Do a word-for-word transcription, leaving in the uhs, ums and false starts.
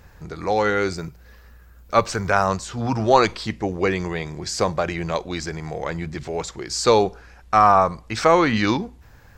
and the lawyers and ups and downs, who would want to keep a wedding ring with somebody you're not with anymore and you divorce with. So um, if I were you,